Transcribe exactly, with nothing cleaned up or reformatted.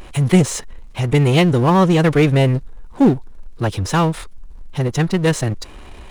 And this had been the end of all the other brave men who, like himself, had attempted the ascent.